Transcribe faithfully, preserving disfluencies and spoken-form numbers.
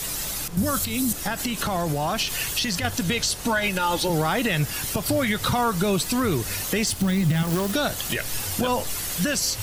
working at the car wash. She's got the big spray nozzle, right? And before your car goes through, they spray it down real good. Yeah. Well, this